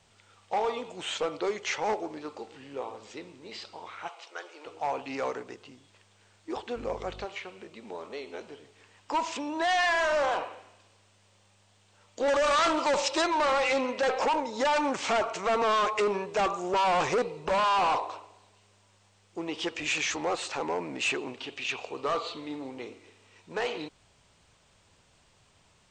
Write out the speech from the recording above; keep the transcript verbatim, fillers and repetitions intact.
آه این گوسفندای چاقو میده. گفت لازم نیست، آه حتما این عالیا رو بدی، یه خود لاغرترش هم بدی مانعی نداره. گفت نه، قرآن گفته ما عندکم ینفد و ما عند الله باق. اونی که پیش شماست تمام میشه، اون که پیش خداست میمونه. من این